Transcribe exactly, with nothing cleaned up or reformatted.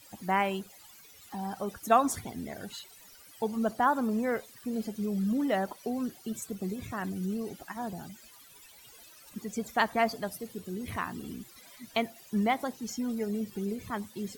bij uh, ook transgenders. Op een bepaalde manier vinden ze het heel moeilijk om iets te belichamen hier op aarde. Want het zit vaak juist in dat stukje belichaming. En met dat je ziel hier niet belichaamd is